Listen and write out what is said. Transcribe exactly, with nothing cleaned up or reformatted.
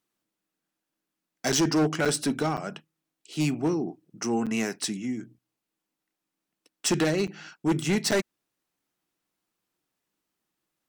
As you draw close to God, He will draw near to you. Today, would you take